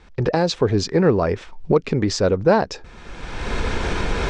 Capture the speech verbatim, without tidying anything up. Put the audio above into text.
And as for his inner life, what can be said of that?